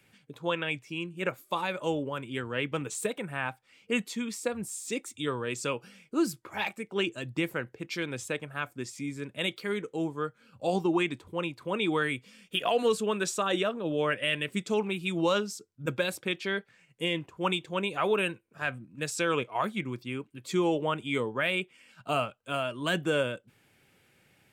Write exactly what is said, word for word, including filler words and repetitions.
In twenty nineteen, he had a five oh one E R A, but in the second half, he had a two seventy-six E R A, so it was practically a different pitcher in the second half of the season, and it carried over all the way to twenty twenty, where he, he almost won the Cy Young Award, and if you told me he was the best pitcher in twenty twenty, I wouldn't have necessarily argued with you. The two oh one E R A uh, uh, led the